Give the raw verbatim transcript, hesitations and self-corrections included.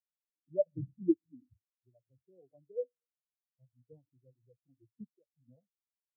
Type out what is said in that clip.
Il y a de tous les types, de la chasseur au Rwanda, en disant ces allégations de toute pertinence,